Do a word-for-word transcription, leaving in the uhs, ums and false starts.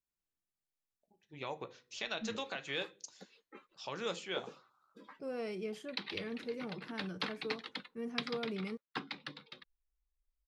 读摇滚，天哪，这都感觉好热血啊！对，也是别人推荐我看的。他说，因为他说里面